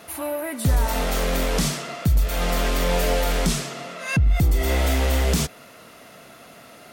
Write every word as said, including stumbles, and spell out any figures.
For a drive.